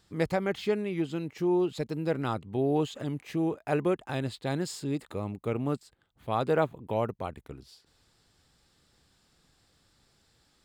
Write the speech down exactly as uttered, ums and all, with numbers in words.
میتھمیٹشن یُس زن چھُ ستیندر ناتھ بوس أمۍ چھُ البٲرٹ آینسٹاینس سۭتۍ کٲم کٔرمٕژ فادر آف گاڈ پارٹِکلز۔